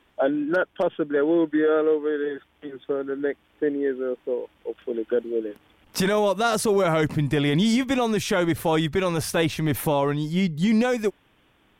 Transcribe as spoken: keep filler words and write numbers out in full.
And not possibly, we'll be all over these teams for the next ten years or so, hopefully, God willing. Do you know what? That's what we're hoping, Dillian. You, you've been on the show before, you've been on the station before, and you, you know that